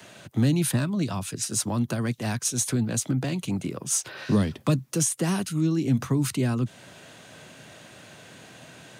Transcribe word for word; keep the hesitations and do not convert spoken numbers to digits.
Many family offices want direct access to investment banking deals. Right. But does that really improve the allocation?